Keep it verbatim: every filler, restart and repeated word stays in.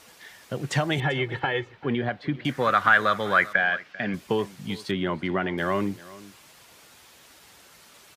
Tell me how you guys, when you have two people at a high level like that, and both used to, you know, be running their own